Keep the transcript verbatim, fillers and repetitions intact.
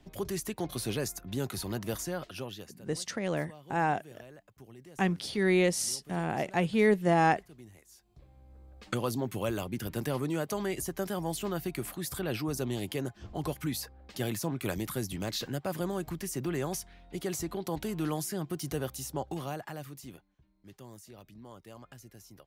protester contre ce geste, bien que son adversaire, Georgia Stallone, this trailer, uh, I'm curious. Uh, I, I hear that. Heureusement pour elle, l'arbitre est intervenu à temps, mais cette intervention n'a fait que frustrer la joueuse américaine encore plus, car il semble que la maîtresse du match n'a pas vraiment écouté ses doléances et qu'elle s'est contentée de lancer un petit avertissement oral à la fautive, mettant ainsi rapidement un terme à cet incident.